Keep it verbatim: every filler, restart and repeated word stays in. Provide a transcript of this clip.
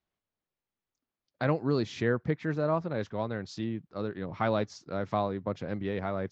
I don't really share pictures that often. I just go on there and see other, you know, highlights. I follow a bunch of N B A highlights